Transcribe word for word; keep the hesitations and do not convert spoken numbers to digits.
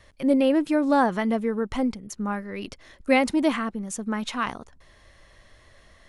In the name of your love and of your repentance, Marguerite, grant me the happiness of my child."